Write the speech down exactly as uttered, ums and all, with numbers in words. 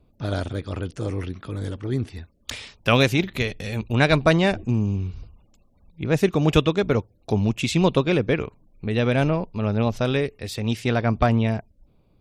para recorrer todos los rincones de la provincia. Tengo que decir que eh, una campaña, mmm, iba a decir con mucho toque, pero con muchísimo toque lepero. Bella Verano, Manuel Andrés González, se inicia la campaña